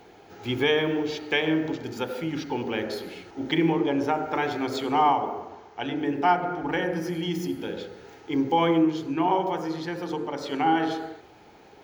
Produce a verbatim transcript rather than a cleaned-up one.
Vivemos tempos de desafios complexos. O crime organizado transnacional, alimentado por redes ilícitas, impõe-nos novas exigências operacionais